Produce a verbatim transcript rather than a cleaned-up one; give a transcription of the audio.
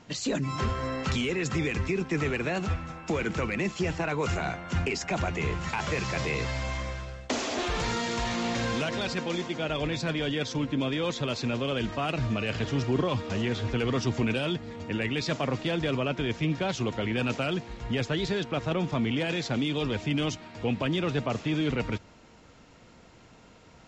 ¿Quieres divertirte de verdad? Puerto Venecia, Zaragoza. Escápate, acércate. La clase política aragonesa dio ayer su último adiós a la senadora del P A R, María Jesús Burró. Ayer se celebró su funeral en la iglesia parroquial de Albalate de Cinca, su localidad natal, y hasta allí se desplazaron familiares, amigos, vecinos, compañeros de partido y representantes.